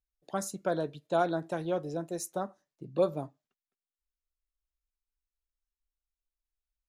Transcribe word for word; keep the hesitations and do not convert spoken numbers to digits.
Principal habitat, l'intérieur des intestins des bovins.